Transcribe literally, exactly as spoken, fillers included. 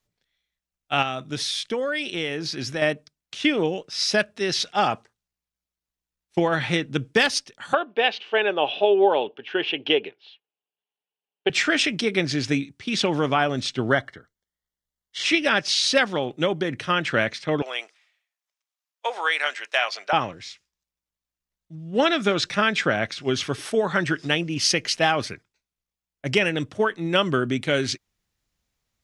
Uh, the story is, is that Q set this up for his, the best, her best friend in the whole world, Patricia Giggins. Patricia Giggins is the Peace Over Violence director. She got several no-bid contracts totaling over eight hundred thousand dollars. One of those contracts was for four hundred ninety-six thousand dollars. Again, an important number because